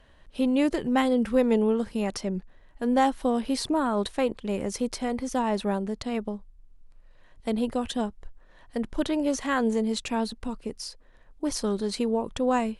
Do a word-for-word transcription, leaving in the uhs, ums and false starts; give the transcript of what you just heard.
He knew that men and women were looking at him, and therefore he smiled faintly as he turned his eyes round the table. Then he got up, and putting his hands in his trouser pockets, whistled as he walked away.